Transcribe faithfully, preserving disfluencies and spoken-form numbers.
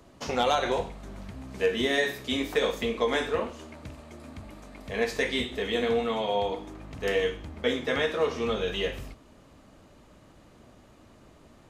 Un alargo de diez, quince o cinco metros. En este kit te viene uno de veinte metros y uno de diez.